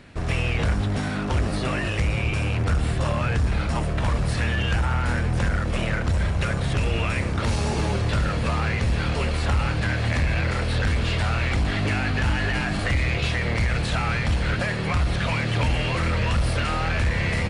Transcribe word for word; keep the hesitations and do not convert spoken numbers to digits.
wird unser Leben voll auf Porzellan serviert, dazu ein guter Wein und zarter Herzenschein. Ja, da lass ich mir Zeit, etwas Kultur muss sein.